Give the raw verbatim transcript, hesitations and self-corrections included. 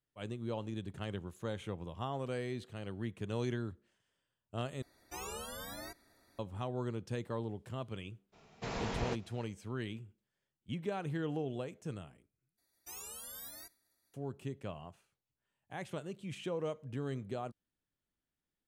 I think we all needed to kind of refresh over the holidays, kind of reconnoiter uh, and of how we're going to take our little company in twenty twenty-three. You got here a little late tonight for kickoff. Actually, I think you showed up during God